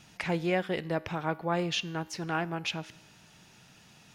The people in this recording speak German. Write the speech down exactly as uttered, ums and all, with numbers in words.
Karriere in der paraguayischen Nationalmannschaft